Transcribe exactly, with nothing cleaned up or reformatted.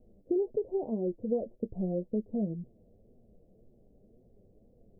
She lifted her eyes to watch the pair as they came.